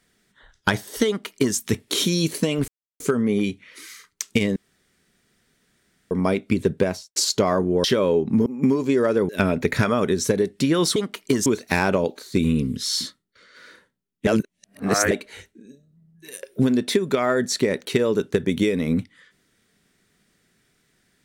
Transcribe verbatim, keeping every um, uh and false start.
I think is the key thing for me in or might be the best Star Wars show, m- movie or other uh, to come out, is that it deals I think, is with adult themes. Yeah, and it's I... like when the two guards get killed at the beginning,